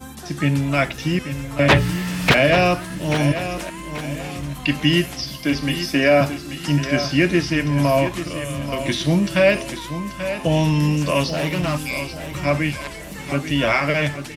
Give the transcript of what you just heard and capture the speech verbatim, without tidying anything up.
Sie bin aktiv in Geier und ein Gebiet, das mich sehr interessiert, ist eben auch äh, Gesundheit. Und aus eigener Erfahrung habe ich über die Jahre